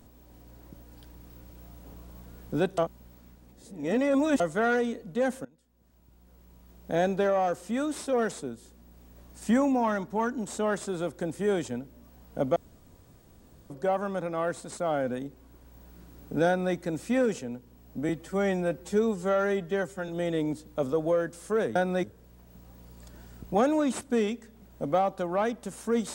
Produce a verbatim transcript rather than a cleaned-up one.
The in English are very different, and there are few sources, few more important sources of confusion about government and our society than the confusion between the two very different meanings of the word free. And the, when we speak about the right to free